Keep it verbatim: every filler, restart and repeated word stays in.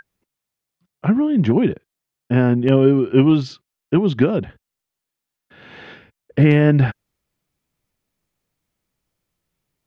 I really enjoyed it. And, you know, it, it was, it was good. And